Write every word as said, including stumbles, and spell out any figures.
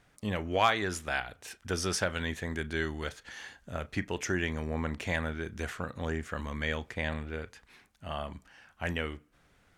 You know, why is that? Does this have anything to do with uh, people treating a woman candidate differently from a male candidate? Um, I know